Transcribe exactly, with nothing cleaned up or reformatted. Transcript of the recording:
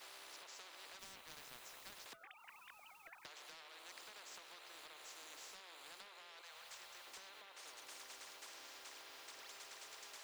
stosownie ewangelizacji. Každá, ale některé soboty v roce jsou věnovány určitým tématům.